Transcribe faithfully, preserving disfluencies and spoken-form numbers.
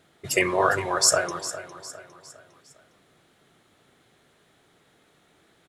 became more and more silent.